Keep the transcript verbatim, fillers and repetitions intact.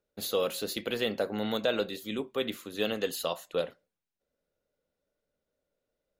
L'open source si presenta come un modello di sviluppo e diffusione del software.